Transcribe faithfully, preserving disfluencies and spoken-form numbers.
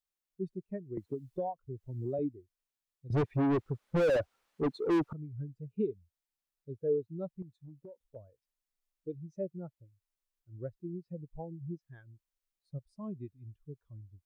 Mister Kenwigs looked darkly upon the lady, as if he would prefer its all coming home to him, as there was nothing to be got by it. But he said nothing, and resting his head upon his hand, subsided into a kind of